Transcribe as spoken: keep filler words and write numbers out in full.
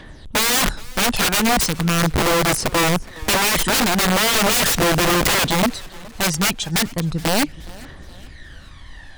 Well, I can't admit it, man parodied Sabine. The most women are more or less verbally intelligent, as nature meant them to be.